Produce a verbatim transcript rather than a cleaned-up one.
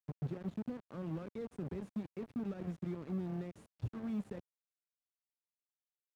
Just you can unlock it. So basically, if you like this video in the next three seconds.